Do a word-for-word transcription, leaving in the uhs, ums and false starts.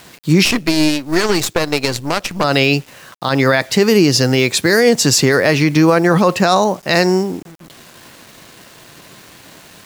you should be really spending as much money on your activities and the experiences here as you do on your hotel and